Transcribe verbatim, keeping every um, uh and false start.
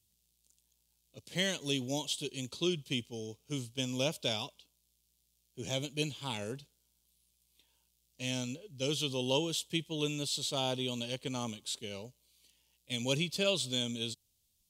apparently wants to include people who've been left out, who haven't been hired, and those are the lowest people in the society on the economic scale. And what he tells them is,